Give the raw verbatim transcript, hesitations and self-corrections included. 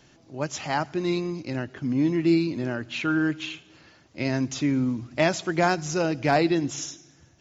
what's happening in our community and in our church, and to ask for God's uh, guidance